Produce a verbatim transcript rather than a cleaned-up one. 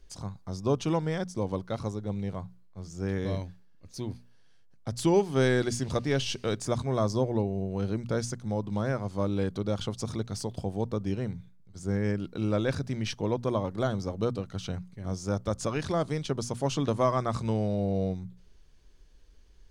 אז דוד שלו מייעץ לו, אבל ככה זה גם נראה. אז... וואו, עצוב. עצוב, ולשמחתי יש, הצלחנו לעזור לו, הוא הרים את העסק מאוד מהר, אבל אתה יודע, עכשיו צריך לכסות חובות אדירים. זה ללכת עם משקולות על הרגליים, זה הרבה יותר קשה. כן. אז אתה צריך להבין שבסופו של דבר אנחנו...